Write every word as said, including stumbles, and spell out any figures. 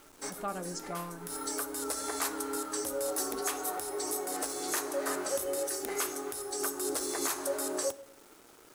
I thought I was gone.